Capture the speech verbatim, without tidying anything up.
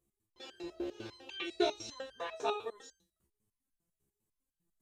Don't serve my covers.